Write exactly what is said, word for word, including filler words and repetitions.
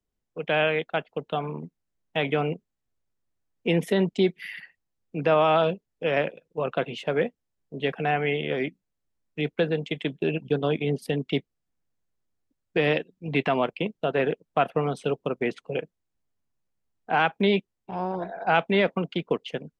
ওটা কাজ করতাম একজন ইনসেনটিভ দেওয়া ওয়ার্কার হিসাবে, যেখানে আমি ওই রিপ্রেজেন্টেটিভদের জন্য ইনসেনটিভ দিতাম আর কি, তাদের পারফরমেন্সের উপর বেস করে। আপনি ও আপনি এখন কি করছেন?